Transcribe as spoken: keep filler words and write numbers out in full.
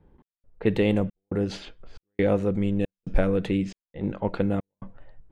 Kadena borders three other municipalities in Okinawa.